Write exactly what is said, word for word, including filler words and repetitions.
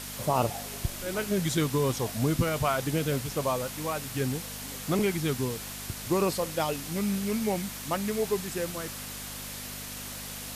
Faar. tey naka nga gisee Gora Sock muy préparé diggante Fils de Balla di waaj a génn nan nga gisee Gora. Gora Sock daal ñun ñun moom man ni ma ko gisee mooy